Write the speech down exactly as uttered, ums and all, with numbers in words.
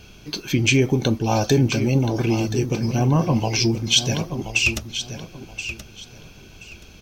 Fingia contemplar atentament el rialler panorama amb els ulls tèrbols.